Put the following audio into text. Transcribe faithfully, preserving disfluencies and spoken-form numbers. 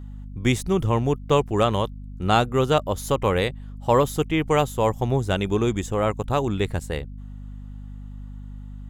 বিষ্ণুধৰ্মোত্তৰ পুৰাণত নাগ ৰজা অশ্বতৰে সৰস্বতীৰ পৰা স্বৰসমূহ জানিবলৈ বিচৰাৰ কথা উল্লেখ আছে।